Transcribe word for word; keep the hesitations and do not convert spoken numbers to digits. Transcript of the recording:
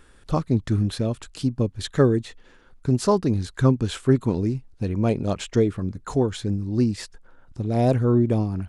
talking to himself to keep up his courage, consulting his compass frequently that he might not stray from the course in the least. The lad hurried on,